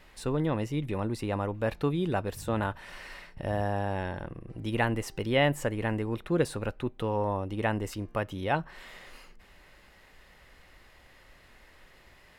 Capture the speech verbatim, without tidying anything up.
Il suo cognome è Silvio, ma lui si chiama Roberto Villa, persona eh, di grande esperienza, di grande cultura e soprattutto di grande simpatia.